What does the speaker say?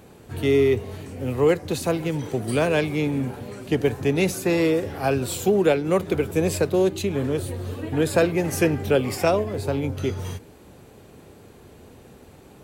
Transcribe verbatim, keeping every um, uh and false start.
Que Roberto es alguien popular, alguien que pertenece al sur, al norte, pertenece a todo Chile, no es, no es alguien centralizado, es alguien que